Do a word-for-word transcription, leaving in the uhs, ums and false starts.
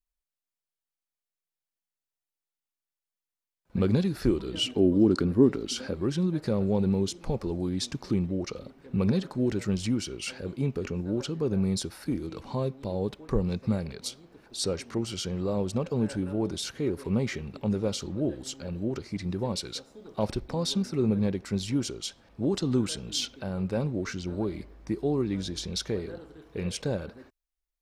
Magnetic filters or water converters have recently become one of the most popular ways to clean water. Magnetic water transducers have impact on water by the means of field of high-powered permanent magnets. Such processing allows not only to avoid the scale formation on the vessel walls and water heating devices. After passing through the magnetic transducers, water loosens and then washes away the already existing scale. Instead,